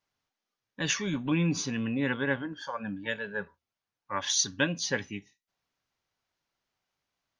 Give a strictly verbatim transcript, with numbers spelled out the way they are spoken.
Acu yewwin inselmen irebraben ffɣen mgal adabu? Ɣef ssebba n tsertit.